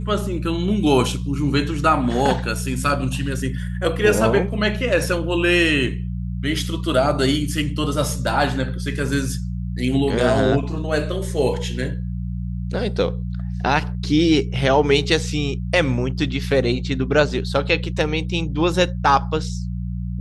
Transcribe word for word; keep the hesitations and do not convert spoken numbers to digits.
tipo assim, que eu não gosto, tipo o Juventus da Moca, assim, sabe? Um time assim. Eu queria saber como é que é, se é um rolê bem estruturado aí, em todas as cidades, né? Porque eu sei que às vezes em um lugar uhum. ou outro não é tão forte, né? Não, então, aqui realmente, assim, é muito diferente do Brasil. Só que aqui também tem duas etapas